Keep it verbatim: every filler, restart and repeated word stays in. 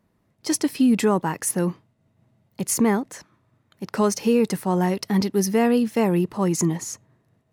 Just a few drawbacks, though. It smelt, it caused hair to fall out, and it was very, very poisonous.